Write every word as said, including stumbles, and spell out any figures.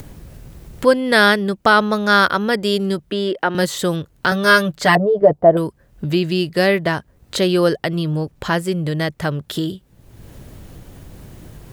ꯄꯨꯟꯅ ꯅꯨꯄꯥ ꯃꯉꯥ ꯑꯃꯗꯤ ꯅꯨꯄꯤ ꯑꯃꯁꯨꯡ ꯑꯉꯥꯡ ꯆꯅꯤꯒ ꯇꯔꯨꯛ ꯕꯤꯕꯤꯒꯔꯗ ꯆꯌꯣꯜ ꯑꯅꯤꯃꯨꯛ ꯐꯥꯖꯤꯟꯗꯨꯅ ꯊꯝꯈꯤ꯫